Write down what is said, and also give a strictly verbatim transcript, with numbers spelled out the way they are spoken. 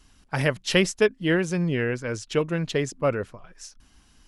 I have chased it years and years as children chase butterflies.